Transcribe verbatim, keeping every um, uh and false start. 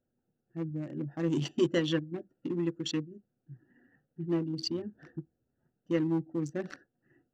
هذا البحر يتجمد يولي كلشي أبيض، هنا ليتيا ديال المنقوزة.